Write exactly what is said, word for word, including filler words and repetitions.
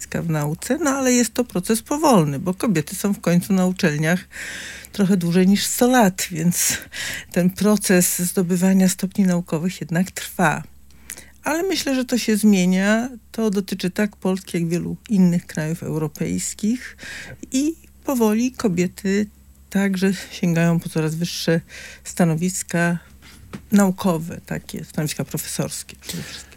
w nauce, no ale jest to proces powolny, bo kobiety są w końcu na uczelniach trochę dłużej niż sto lat, więc ten proces zdobywania stopni naukowych jednak trwa. Ale myślę, że to się zmienia. To dotyczy tak Polski, jak wielu innych krajów europejskich i powoli kobiety także sięgają po coraz wyższe stanowiska naukowe, takie stanowiska profesorskie przede wszystkim.